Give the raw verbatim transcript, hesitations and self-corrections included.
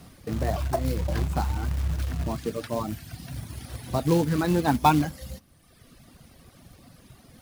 เป็นแบบให้นักศึกษามอศิลปากรวาดรูปใช่ไหมด้วยการปั้นนะ